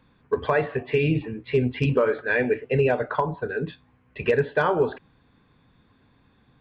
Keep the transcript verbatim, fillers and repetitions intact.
Replace the T's in Tim Tebow's name with any other consonant to get a Star Wars.